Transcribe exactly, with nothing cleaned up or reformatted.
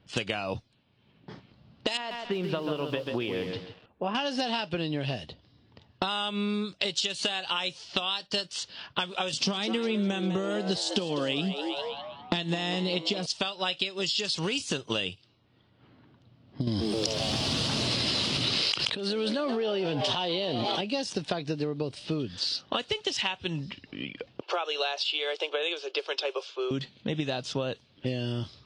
ago. That seems a little bit weird. Well, how does that happen in your head? Um, it's just that I thought that's... I, I was trying to remember the story, and then it just felt like it was just recently. Hmm. Because there was no real even tie-in. I guess the fact that they were both foods. Well, I think this happened probably last year, I think, but I think it was a different type of food. Maybe that's what... Yeah.